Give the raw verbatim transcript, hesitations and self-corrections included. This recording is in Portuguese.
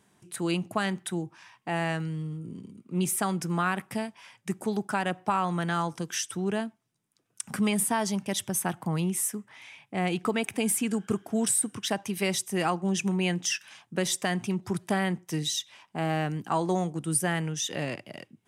enquanto um, missão de marca, de colocar a palma na alta costura. Que mensagem queres passar com isso? Uh, e como é que tem sido o percurso? Porque já tiveste alguns momentos bastante importantes uh, ao longo dos anos uh,